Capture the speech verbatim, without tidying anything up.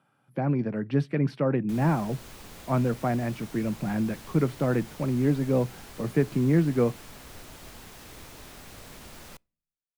family that are just getting started now on their financial freedom plan that could have started twenty years ago or fifteen years ago,